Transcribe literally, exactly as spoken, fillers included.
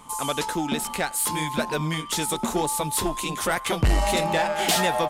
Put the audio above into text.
I'm the coolest cat, smooth like the moochers. Of course I'm talking crack, I'm walking that. Never